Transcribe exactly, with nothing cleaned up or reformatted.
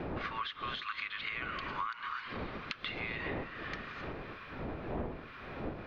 Force post located here. One, two.